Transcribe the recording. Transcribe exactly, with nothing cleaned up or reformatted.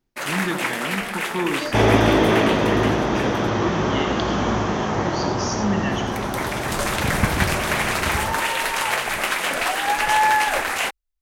Lindebrand propose sans ménagement.